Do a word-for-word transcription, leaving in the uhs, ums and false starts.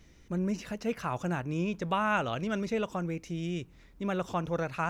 มันไม่ใช่ข่าวขนาดนี้จะบ้าเหรอนี่มันไม่ใช่ละครเวทีนี่มันละครโทรทัศน์